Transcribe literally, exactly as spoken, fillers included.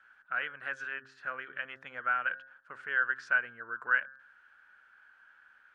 I even hesitated to tell you anything about it for fear of exciting your regret.